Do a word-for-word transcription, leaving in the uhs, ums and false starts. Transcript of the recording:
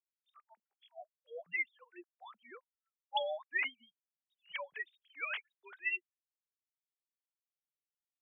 On est sur les points durs. On évite. Si on est surexposé,